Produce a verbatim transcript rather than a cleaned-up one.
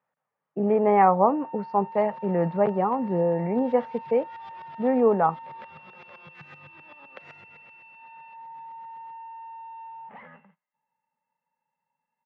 Il est né à Rome où son père est le doyen de l'université Loyola.